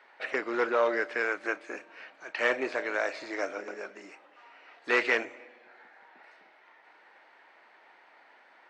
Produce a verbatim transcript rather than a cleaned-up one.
के गुजर जाओगे ठहर नहीं सकता, ऐसी जगह हो जाती है। लेकिन